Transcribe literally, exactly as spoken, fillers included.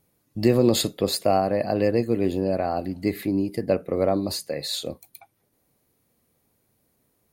Devono sottostare alle regole generali definite dal programma stesso.